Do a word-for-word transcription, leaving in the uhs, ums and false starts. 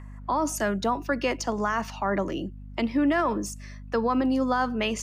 Also, don't forget to laugh heartily. And who knows, the woman you love may